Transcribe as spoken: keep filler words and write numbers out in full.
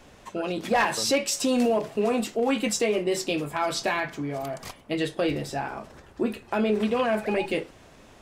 twenty. Yeah, sixteen more points, or we could stay in this game with how stacked we are and just play this out. We, I mean, we don't have to make it